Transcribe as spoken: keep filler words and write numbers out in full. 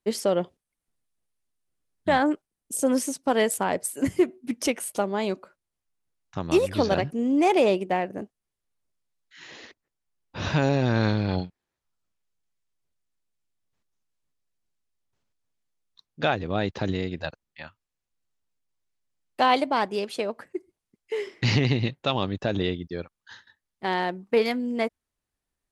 Bir soru. Şu Hı, an sınırsız paraya sahipsin. Bütçe kısıtlaman yok. tamam İlk güzel. olarak nereye giderdin? He, galiba İtalya'ya giderdim ya. Galiba diye bir şey yok. Tamam İtalya'ya gidiyorum. Ee, benim net